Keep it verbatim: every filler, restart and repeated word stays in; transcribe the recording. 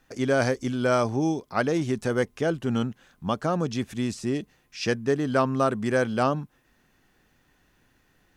ilahe illahu aleyhi tevekkeltü'nün makamı cifrisi, şeddeli lamlar birer lam,